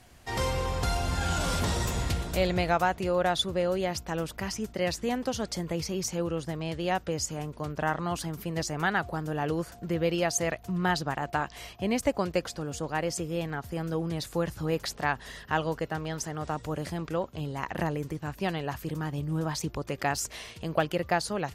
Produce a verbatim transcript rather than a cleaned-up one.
El megavatio hora sube hoy hasta los casi trescientos ochenta y seis euros de media, pese a encontrarnos en fin de semana, cuando la luz debería ser más barata. En este contexto, los hogares siguen haciendo un esfuerzo extra, algo que también se nota, por ejemplo, en la ralentización en la firma de nuevas hipotecas. En cualquier caso, la